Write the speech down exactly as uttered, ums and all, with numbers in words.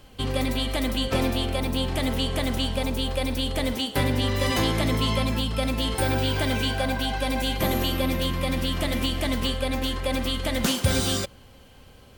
Gonna be, gonna be, gonna be, gonna be, gonna be, gonna be, gonna be, gonna be, gonna be, gonna be, gonna be, gonna be, gonna be, gonna be, gonna be, gonna be, gonna be, gonna be, gonna be, gonna be, gonna be, gonna be, gonna be, gonna be, gonna be, gonna be, gonna be, gonna be.